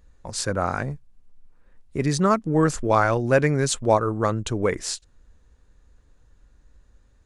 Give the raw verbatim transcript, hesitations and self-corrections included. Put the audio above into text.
said I. "It is not worth while letting this water run to waste."